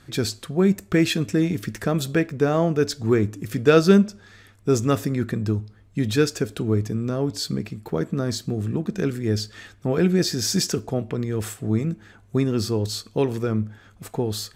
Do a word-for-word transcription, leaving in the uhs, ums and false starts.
Just wait patiently. If it comes back down, that's great. If it doesn't, there's nothing you can do. You just have to wait. And now it's making quite a nice move. Look at L V S. Now L V S is a sister company of Wynn, Wynn Resorts. All of them, of course,